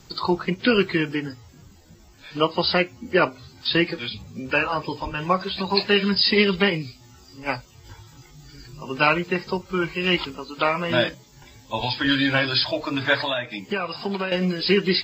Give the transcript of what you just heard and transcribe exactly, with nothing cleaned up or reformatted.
er toch ook geen Turken binnen. En dat was hij, ja, zeker dus bij een aantal van mijn makkers nogal tegen het zere been. Ja, we hadden daar niet echt op uh, gerekend, dat we daarmee... Nee, dat was voor jullie een hele schokkende vergelijking. Ja, dat vonden wij een zeer